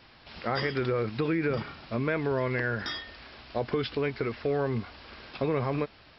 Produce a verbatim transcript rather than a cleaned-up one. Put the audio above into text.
I had to uh, delete a, a member on there. I'll post a link to the forum. I'm gonna. I'm gonna